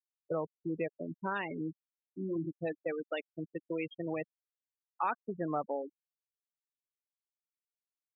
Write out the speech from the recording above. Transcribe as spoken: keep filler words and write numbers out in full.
hospital two different times because there was like some situation with oxygen levels.